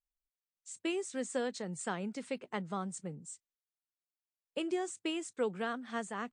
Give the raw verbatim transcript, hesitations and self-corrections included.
Space research and scientific advancements. India's space program has acted